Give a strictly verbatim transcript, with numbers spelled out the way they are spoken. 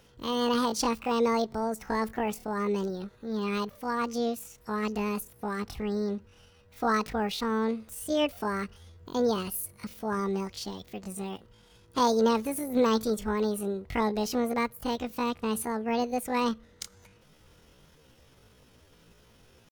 And I had Chef Grandma Leopold's twelve-course foie menu. You know, I had foie juice, foie dust, foie terrine, foie torchon, seared foie, and yes, a foie milkshake for dessert. Hey, you know, if this was the nineteen twenties and Prohibition was about to take effect and I celebrated this way,